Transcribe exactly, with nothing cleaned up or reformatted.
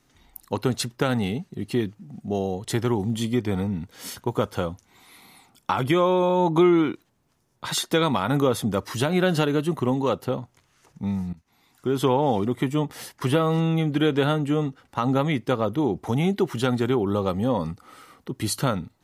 어떤 집단이 이렇게 뭐 제대로 움직이게 되는 것 같아요. 악역을 하실 때가 많은 것 같습니다. 부장이란 자리가 좀 그런 것 같아요. 음. 그래서 이렇게 좀 부장님들에 대한 좀 반감이 있다가도 본인이 또 부장 자리에 올라가면 또 비슷한